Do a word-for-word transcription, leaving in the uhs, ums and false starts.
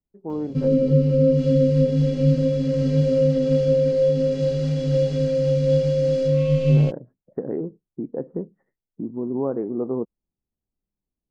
কোনোদিন খাইনি। হ্যাঁ, যাই হোক, ঠিক আছে। কি বলবো আর, এগুলো তো